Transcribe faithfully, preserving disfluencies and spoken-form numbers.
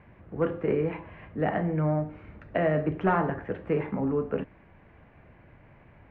وارتاح، لأنه بيطلع لك ترتاح مولود